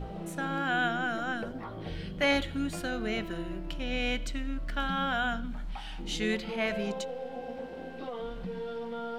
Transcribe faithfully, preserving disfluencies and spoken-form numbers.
Son, that whosoever cared to come should have it